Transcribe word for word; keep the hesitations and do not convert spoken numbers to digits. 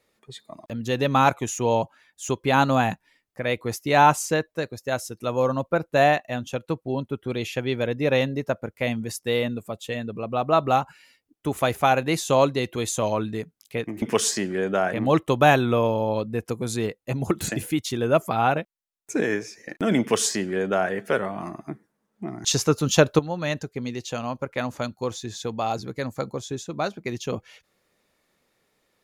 M J De Marco, il suo, il suo piano è: crei questi asset, questi asset lavorano per te e a un certo punto tu riesci a vivere di rendita perché investendo, facendo bla bla bla bla, tu fai fare dei soldi ai tuoi soldi. Che, impossibile, dai. È molto bello detto così, è molto sì. difficile da fare. Sì, sì, non impossibile, dai, però... C'è stato un certo momento che mi dicevano: no, perché non fai un corso di S E O base? Perché non fai un corso di S E O base? Perché dicevo,